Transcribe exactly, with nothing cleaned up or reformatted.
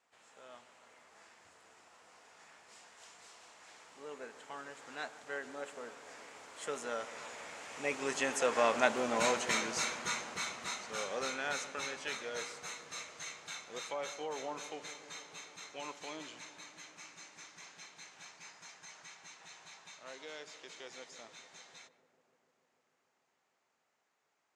So a little bit of tarnish, but not very much, where it shows a negligence of uh, not doing the oil changes. So other than that, that's pretty much it, guys. The five four, wonderful, wonderful engine. All right, guys. Catch you guys next time.